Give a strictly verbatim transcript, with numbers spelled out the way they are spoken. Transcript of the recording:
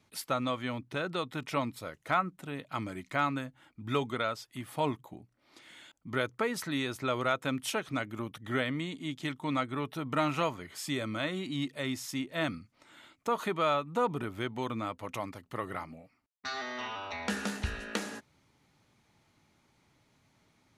stanowią te dotyczące country, amerykany, bluegrass i folku. Brad Paisley jest laureatem trzech nagród Grammy i kilku nagród branżowych C M A i A C M. To chyba dobry wybór na początek programu.